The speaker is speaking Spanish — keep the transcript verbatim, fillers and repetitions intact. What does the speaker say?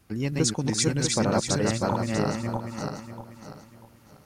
Las condiciones para la tarea encomendada.